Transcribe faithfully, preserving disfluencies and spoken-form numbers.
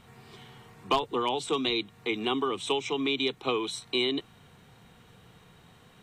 Butler also made a number of social media posts in